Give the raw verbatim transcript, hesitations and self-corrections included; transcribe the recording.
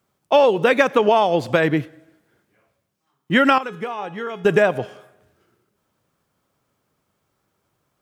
Oh, they got the walls, baby. You're not of God, you're of the devil.